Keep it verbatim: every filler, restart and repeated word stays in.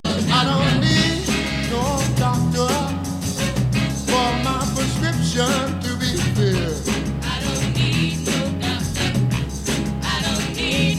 I don't need no doctor for my prescription to be filled. I don't need no doctor. I don't need